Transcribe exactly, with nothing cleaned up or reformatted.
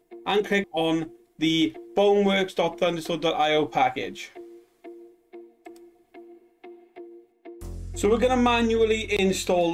and click on the boneworks dot thunderstood dot i o package. So we're going to manually install